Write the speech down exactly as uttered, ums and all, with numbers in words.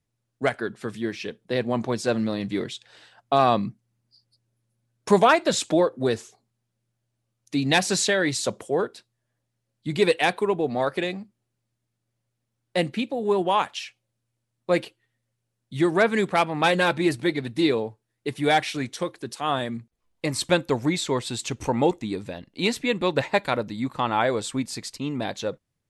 record for viewership. They had one point seven million viewers. Um, provide the sport with the necessary support. You give it equitable marketing, and people will watch. Like, your revenue problem might not be as big of a deal if you actually took the time and spent the resources to promote the event. E S P N billed the heck out of the UConn Iowa Sweet sixteen matchup.